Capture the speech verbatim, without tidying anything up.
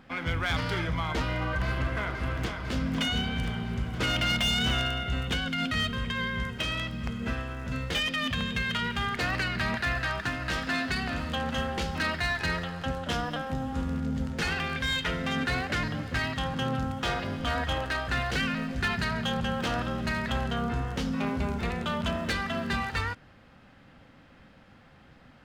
Let me rap to you, mama.